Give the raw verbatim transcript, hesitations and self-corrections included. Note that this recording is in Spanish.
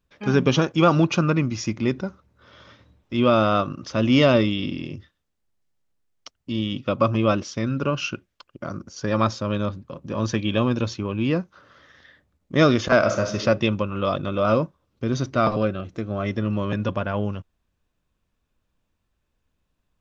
Entonces, pero Mm. yo iba mucho a andar en bicicleta, iba, salía y, y capaz me iba al centro, yo- an- sería más o menos de once kilómetros y volvía. Veo que ya, o sea, hace ya tiempo no lo, no lo hago, pero eso estaba bueno, ¿viste? Como ahí tener un momento para uno.